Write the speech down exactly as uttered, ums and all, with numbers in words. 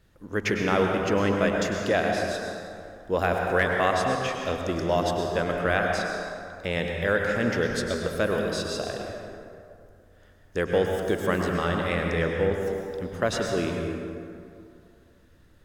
Richard and I will be joined by two guests. We'll have Grant Bosnich of the Law School Democrats and Eric Hendricks of the Federalist Society. They're both good friends of mine, and they are both impressively